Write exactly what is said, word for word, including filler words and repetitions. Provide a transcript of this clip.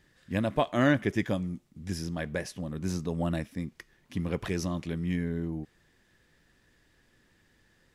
Il n'y en a pas un que t'es comme « This is my best one » ou « This is the one I think » qui me représente le mieux ou...